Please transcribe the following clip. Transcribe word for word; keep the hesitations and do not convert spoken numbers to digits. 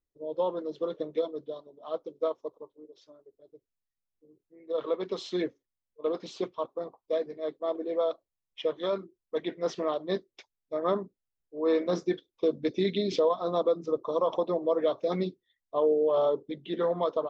الموضوع بالنسبة لي كان جامد يعني، قعدت في دهب فترة طويلة السنة اللي فاتت، من أغلبية الصيف. أغلبية الصيف حرفيا كنت قاعد هناك بعمل إيه بقى؟ شغال بجيب ناس من على النت، تمام، والناس دي بت- بتيجي، سواء أنا بنزل القاهرة أخدهم وأرجع تاني، أو آه، بتجيلي هما تبع